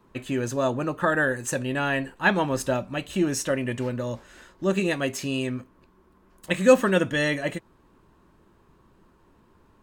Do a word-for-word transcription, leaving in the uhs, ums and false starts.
My queue as well. Wendell Carter at seventy-nine. I'm almost up. My queue is starting to dwindle. Looking at my team, I could go for another big. I could